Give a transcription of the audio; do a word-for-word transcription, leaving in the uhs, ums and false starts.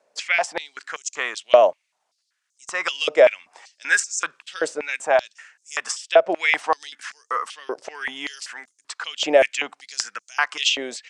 It's fascinating with Coach K as well. You take a look at him, and this is a person that's had he had to step away from for, for, for a year from coaching at Duke because of the back issues.